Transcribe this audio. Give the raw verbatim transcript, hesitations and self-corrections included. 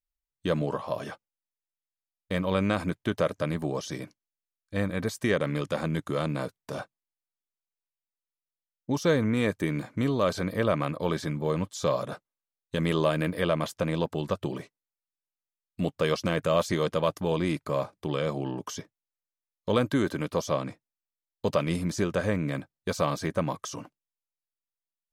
Ja murhaaja. En ole nähnyt tytärtäni vuosiin. En edes tiedä, miltä hän nykyään näyttää. Usein mietin, millaisen elämän olisin voinut saada, ja millainen elämästäni lopulta tuli. Mutta jos näitä asioita vatvoo liikaa, tulee hulluksi. Olen tyytynyt osaani. Otan ihmisiltä hengen ja saan siitä maksun.